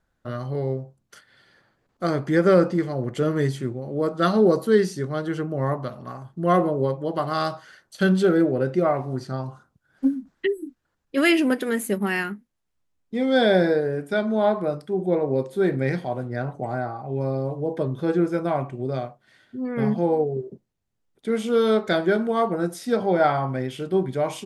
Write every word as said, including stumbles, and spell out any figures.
然后呃，别的地方我真没去过。我然后我最喜欢就是墨尔本了。墨尔本我我把它称之为我的第二故乡。你为什么这么喜欢呀？因为在墨尔本度过了我最美好的年华呀。我我本科就是在那儿读的。然嗯，后就是感觉墨尔本的气候呀、美食都比较适